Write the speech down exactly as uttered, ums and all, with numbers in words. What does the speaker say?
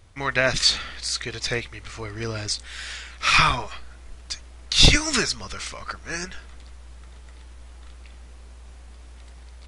More deaths. It's gonna take me before I realize how to kill this motherfucker, man.